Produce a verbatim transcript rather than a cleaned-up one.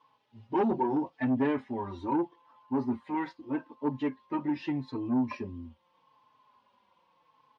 Bobble, and therefore Zope, was the first web object publishing solution.